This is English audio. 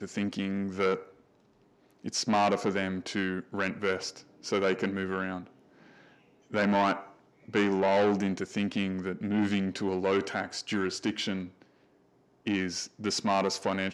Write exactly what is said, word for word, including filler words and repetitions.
to thinking that it's smarter for them to rent vest so they can move around. They might be lulled into thinking that moving to a low tax jurisdiction is the smartest financial